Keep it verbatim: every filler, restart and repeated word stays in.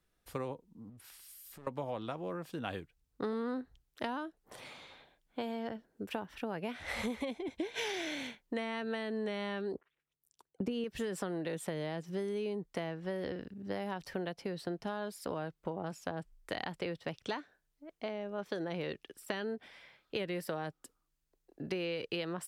för att, för att behålla vår fina hud? Mm, ja, eh, bra fråga. Nej, men eh, det är precis som du säger, att vi är ju inte, vi, vi har haft hundratusentals år på oss att, att utveckla eh, vår fina hud. Sen är det ju så att det är